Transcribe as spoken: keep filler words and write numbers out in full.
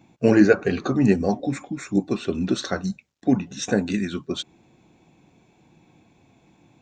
On les appelle communément couscous ou opossums d'Australie pour les distinguer des opossums.